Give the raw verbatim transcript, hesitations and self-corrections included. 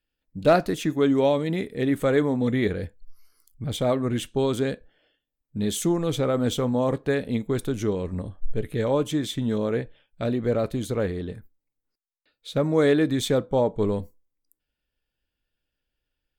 «Dateci quegli uomini e li faremo morire». Ma Saulo rispose: «Nessuno sarà messo a morte in questo giorno, perché oggi il Signore ha liberato Israele». Samuele disse al popolo: